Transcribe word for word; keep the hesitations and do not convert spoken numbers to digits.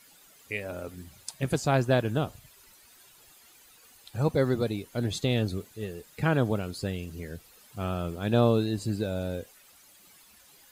um, emphasize that enough. I hope everybody understands what, uh, kind of what I'm saying here. Um, I know this is a